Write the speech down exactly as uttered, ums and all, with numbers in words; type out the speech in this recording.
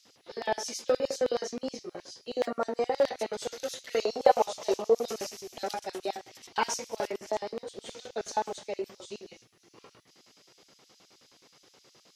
las historias son las mismas y la manera en la que nosotros creíamos que el mundo necesitaba cambiar hace cuarenta años, nosotros pensábamos que era imposible.